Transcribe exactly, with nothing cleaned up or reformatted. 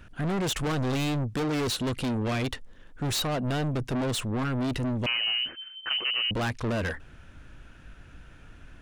I noticed one lean, bilious-looking white, who sought none but the most worm-eaten black letter.